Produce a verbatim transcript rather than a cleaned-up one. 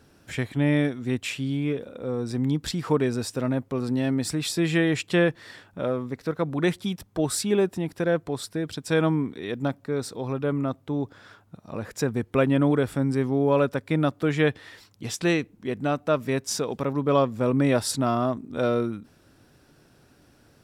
Všechny větší zimní příchody ze strany Plzně. Myslíš si, že ještě Viktorka bude chtít posílit některé posty, přece jenom jednak s ohledem na tu lehce vypleněnou defenzivu, ale taky na to, že jestli jedna ta věc opravdu byla velmi jasná,